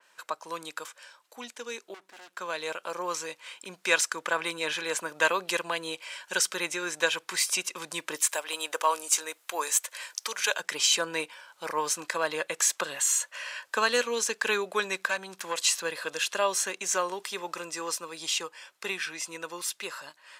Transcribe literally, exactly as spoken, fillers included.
поклонников культовой оперы «Кавалер Розы». Имперское управление железных дорог Германии распорядилось даже пустить в дни представлений дополнительный поезд, тут же окрещенный «Розен-Кавалер-экспресс». «Кавалер Розы» – краеугольный камень творчества Рихарда Штрауса и залог его грандиозного еще прижизненного успеха.